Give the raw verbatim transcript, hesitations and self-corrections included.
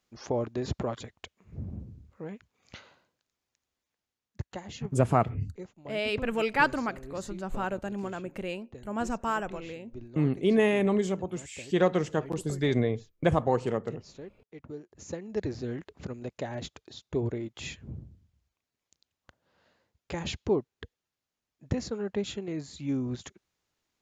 for this project, right? Τζαφάρ. Ε, υπερβολικά τρομακτικός ο Τζαφάρ όταν ήμουν μικρή. Τρομάζα πάρα πολύ. Mm, είναι νομίζω από τους χειρότερους κακούς της Disney. Δεν θα πω χειρότερο. It will send the result from the cached storage. Cache put. This annotation is used